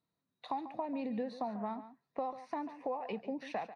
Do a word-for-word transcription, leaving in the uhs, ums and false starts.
trente-trois mille deux cent vingt Port Sainte-Foy et Pontchâtel